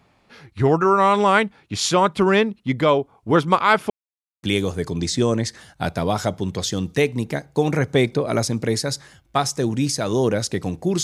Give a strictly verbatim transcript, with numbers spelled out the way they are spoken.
You order it online, you saunter in, you go, where's my iPhone? Pliegos de condiciones hasta baja puntuación técnica con respecto a las empresas pasteurizadoras que concursan